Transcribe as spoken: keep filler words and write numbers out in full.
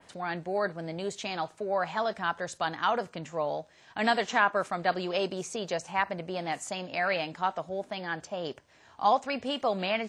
were on board when the News Channel four helicopter spun out of control. Another chopper from W A B C just happened to be in that same area and caught the whole thing on tape. All three people managed